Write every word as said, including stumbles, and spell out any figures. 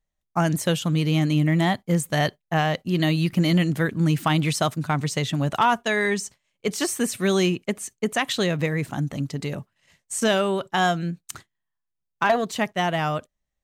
on social media and the internet is that, uh, you know, you can inadvertently find yourself in conversation with authors. It's just this really, it's, it's actually a very fun thing to do. So um, I will check that out.